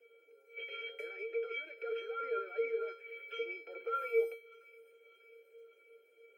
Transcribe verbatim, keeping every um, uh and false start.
En las instituciones carcelarias de la isla, sin importar la